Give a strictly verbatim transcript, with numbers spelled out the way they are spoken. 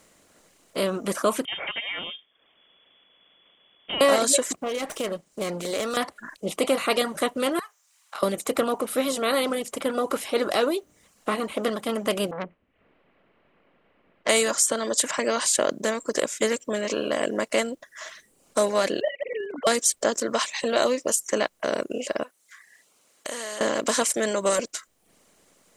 أم، بتخوفك. اه هي شفت. سفريات كده يعني، يا اما نفتكر حاجه نخاف منها، او نفتكر موقف وحش معانا، يا اما نفتكر موقف حلو قوي فاحنا نحب المكان ده جدا. ايوه، خصوصا لما تشوف حاجة وحشة قدامك وتقفلك من ال- المكان. هو الفايبس بتاعت البحر حلوة قوي، بس لا ال- آه، بخاف منه برضه.